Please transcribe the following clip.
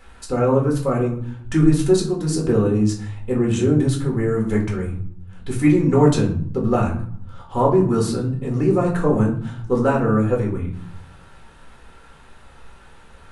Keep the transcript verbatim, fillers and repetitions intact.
style of his fighting to his physical disabilities and resumed his career of victory, defeating Norton, the black, Hobby Wilson, and Levi Cohen, the latter a heavyweight.